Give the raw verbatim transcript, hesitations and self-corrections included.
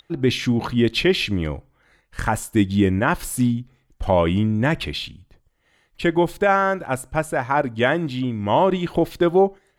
به شوخی چشمی و خستگی نفسی پایین نکشید که گفتند از پس هر گنجی ماری خفته و